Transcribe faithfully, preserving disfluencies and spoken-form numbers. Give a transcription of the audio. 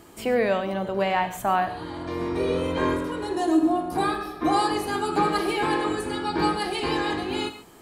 Serial, you know, the way I saw it.